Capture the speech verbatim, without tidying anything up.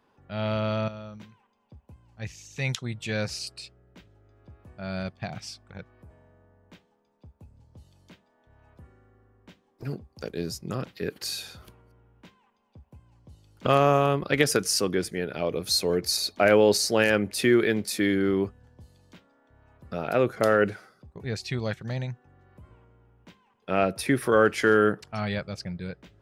Um, I think we just uh, pass. Go ahead. Nope, that is not it. Um, I guess that still gives me an out of sorts. I will slam two into uh, Alucard. He has two life remaining. Uh, two for Archer. Oh, yeah, that's going to do it.